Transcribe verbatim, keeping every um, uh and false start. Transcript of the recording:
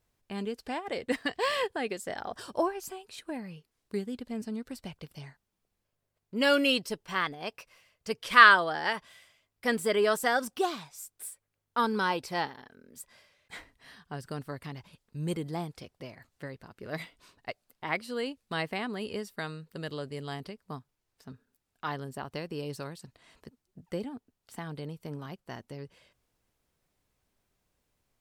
and it's padded like a cell or a sanctuary. Really depends on your perspective there. No need to panic, to cower. Consider yourselves guests on my terms. I was going for a kind of mid-Atlantic there. Very popular. I, actually, my family is from the middle of the Atlantic. Well, some islands out there, the Azores, and, but they don't sound anything like that. They're